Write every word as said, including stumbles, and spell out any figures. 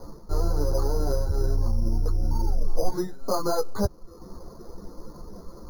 Only son that